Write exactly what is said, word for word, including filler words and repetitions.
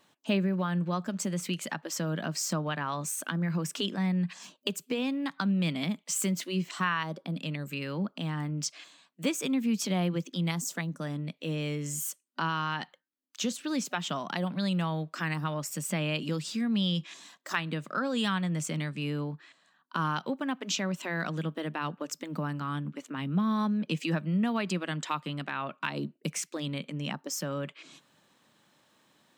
Hey everyone, welcome to this week's episode of So What Else? I'm your host, Caitlin. It's been a minute since we've had an interview, and this interview today with Ines Franklin is uh, just really special. I don't really know kind of how else to say it. You'll hear me kind of early on in this interview Uh, open up and share with her a little bit about what's been going on with my mom. If you have no idea what I'm talking about, I explain it in the episode.